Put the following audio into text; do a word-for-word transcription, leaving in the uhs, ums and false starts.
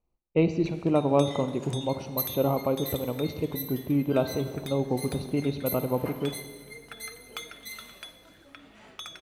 Eestis on küllaga valdkondi, kuhu maksumaksja raha paigutamine on mõistlikum kui püüd üles ehitada Nõukogude stiilis medalivabrikuid.